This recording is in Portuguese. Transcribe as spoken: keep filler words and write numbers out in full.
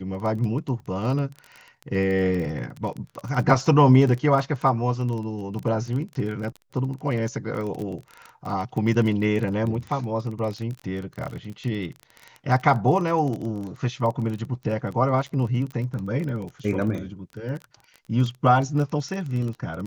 uma vibe muito urbana. É, bom, a gastronomia daqui eu acho que é famosa no, no, no Brasil inteiro, né? Todo mundo conhece a, o- a comida mineira, né? Muito famosa no Brasil inteiro, cara. A gente é, acabou, né, o, o Festival Comida de Boteca. Agora eu acho que no Rio tem também, né? O Tem Festival Comida também. de Boteca. E os bares ainda estão servindo, cara.